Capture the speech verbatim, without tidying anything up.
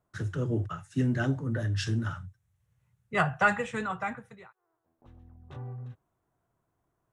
Schrift Europa. Vielen Dank und einen schönen Abend. Ja, danke schön, auch danke für die Antwort.